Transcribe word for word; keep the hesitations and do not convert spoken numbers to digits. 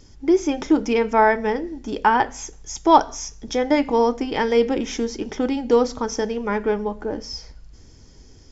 These include the environment, the arts, sports, gender equality and labour issues including those concerning migrant workers.